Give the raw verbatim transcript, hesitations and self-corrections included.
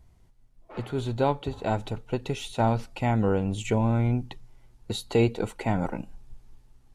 It was adopted after British South Camerons joined the State of Cameroon.